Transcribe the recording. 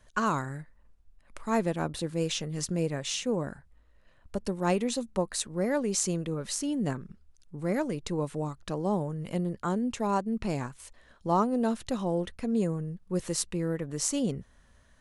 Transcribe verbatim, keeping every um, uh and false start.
Our private observation has made us sure, but the writers of books rarely seem to have seen them, rarely to have walked alone in an untrodden path long enough to hold commune with the spirit of the scene.